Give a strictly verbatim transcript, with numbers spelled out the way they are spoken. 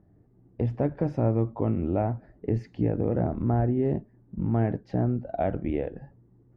Está casado con la esquiadora Marie Marchand-Hervier.